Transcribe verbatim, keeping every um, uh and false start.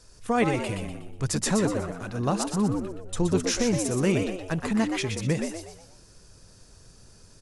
Friday came, but a telegram at the last moment told of trains delayed and connections missed.